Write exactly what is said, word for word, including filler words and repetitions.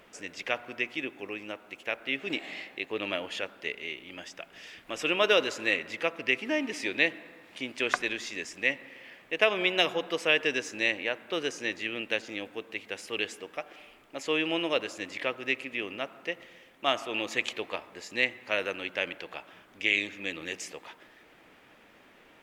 ですね、自覚できる頃になってきたというふうにこの前おっしゃっていました。まあ、それまではですね、自覚できないんですよね。緊張してるしですね。で多分みんながほっとされてですね、やっとですね、自分たちに起こってきたストレスとか、まあ、そういうものがですね、自覚できるようになって、まあ、その咳とかですね、体の痛みとか、原因不明の熱とか、